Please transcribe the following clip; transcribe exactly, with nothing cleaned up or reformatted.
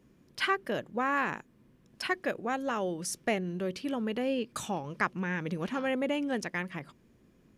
ถ้าเกิดว่าถ้าเกิดว่าเรา spend โดยที่เราไม่ได้ของกลับมาหมายถึงว่าถ้าไม่ได้ไม่ได้เงินจากการขาย